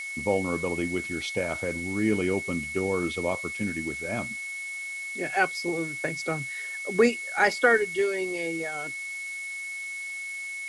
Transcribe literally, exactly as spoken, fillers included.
vulnerability with your staff had really opened doors of opportunity with them. Yeah, absolutely. Thanks, Don. We, I started doing a, uh,